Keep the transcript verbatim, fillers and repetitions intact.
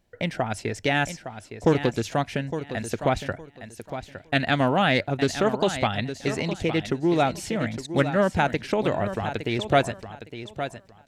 intraosseous gas, intraosseous cortical gas, destruction, cortical and, sequestra. and sequestra. An M R I of the An cervical M R I spine the is indicated to rule out serings when neuropathic shoulder arthropathy is present.